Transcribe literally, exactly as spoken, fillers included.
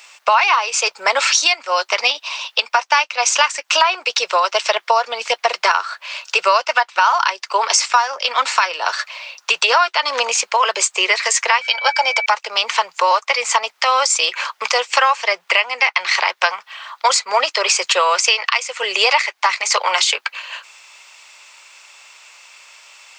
Baie huise het min of geen water nie en party kry slegs 'n klein bietjie water vir 'n paar minute per dag. Die water wat wel uitkom is vuil en onveilig. Die D A het aan die munisipale bestuurder geskryf en ook aan die departement van water en sanitasie om te vra vir 'n dringende ingryping. Ons monitor die situasie en eis 'n volledige tegniese ondersoek.